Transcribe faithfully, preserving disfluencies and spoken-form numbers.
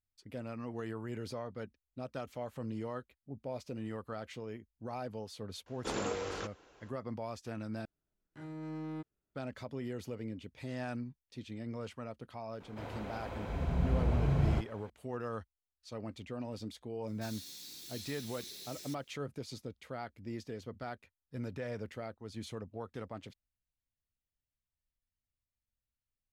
So again, I don't know where your readers are, but not that far from New York. Well, Boston and New York are actually rivals, sort of sports rivals. So I grew up in Boston and then spent a couple of years living in Japan, teaching English right after college, and then came back and knew I wanted to be a reporter. So I went to journalism school, and then I did what, I'm not sure if this is the track these days, but back in the day, the track was you sort of worked at a bunch of